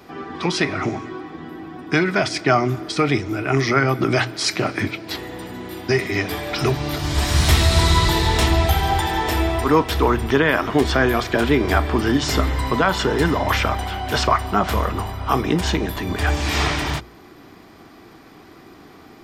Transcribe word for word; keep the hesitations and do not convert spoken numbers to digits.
Då ser hon. Ur väskan så rinner en röd vätska ut. Det är blod. Och då uppstår ett gräl. Hon säger jag ska ringa polisen. Och där säger Lars att det svartnar för honom. Han minns ingenting mer.